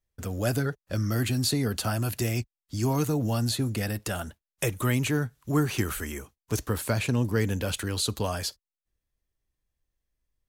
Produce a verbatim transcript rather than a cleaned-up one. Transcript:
The weather, emergency, or time of day, you're the ones who get it done. At Grainger, we're here for you with professional-grade industrial supplies.